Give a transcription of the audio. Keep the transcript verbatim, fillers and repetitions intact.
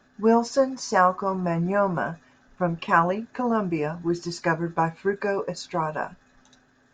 Wilson Salco Manyoma from Cali, Colombia was discovered by Fruko Estrada.